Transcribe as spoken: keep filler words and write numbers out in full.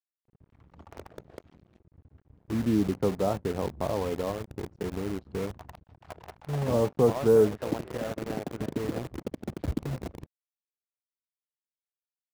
You need to come back and help Poway, dog. Can't say no to stuff. Oh, fuck man.